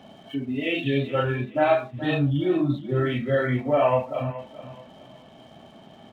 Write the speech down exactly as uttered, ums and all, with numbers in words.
to the ages, but it has not been used very, very well.